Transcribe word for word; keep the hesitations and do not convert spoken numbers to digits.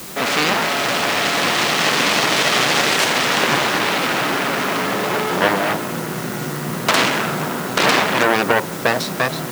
Fast, fast.